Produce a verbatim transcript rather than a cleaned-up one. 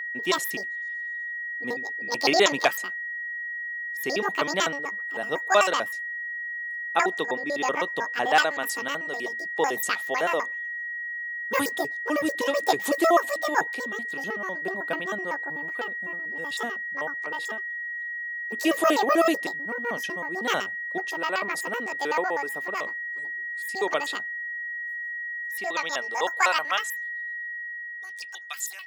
sentía así. Me, me quería ir a mi casa. Seguimos caminando a las dos cuadras. Auto con vidrio roto, alarma sonando y el tipo desaforado. ¿Lo viste? ¿Lo viste? ¿Lo viste? ¿Fuiste vos? ¿Fuiste vos? ¿Qué maestro? Yo no vengo caminando con mi mujer de allá, no, para allá. ¿Quién fue? ¿Vos lo viste? No, no, yo no vi nada. Escucho la alarma sonando, te veo desaforado. Sigo para allá. Sigo caminando dos cuadras más. Un tipo paseando.